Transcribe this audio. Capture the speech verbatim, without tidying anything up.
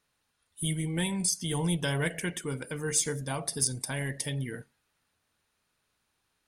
He remains the only director to have ever served out his entire tenure.